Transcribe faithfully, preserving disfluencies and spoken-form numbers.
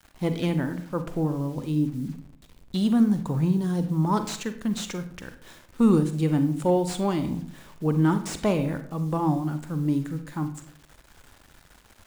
had entered her poor little Eden. Even the green-eyed monster constrictor, who, if given full swing, would not spare a bone of her meager comfort.